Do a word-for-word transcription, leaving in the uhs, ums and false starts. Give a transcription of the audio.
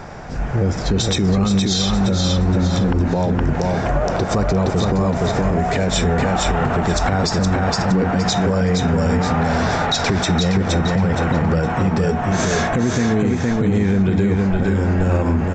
with just two runs. Two runs. Um, the ball, the ball deflected off his glove. The catcher, catcher, if it gets past him, past him, it makes play. It's a three two game at that point, but he did everything we, everything we needed him to do. Him to do. And, um,